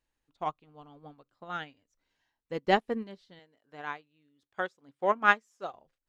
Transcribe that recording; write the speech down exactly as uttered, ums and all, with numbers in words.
talking one-on-one with clients, the definition that I use personally for myself